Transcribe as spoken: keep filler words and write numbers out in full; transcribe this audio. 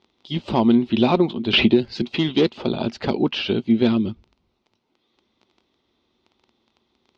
G-Formen wie Ladungsunterschiede sind viel wertvoller als chaotische wie Wärme.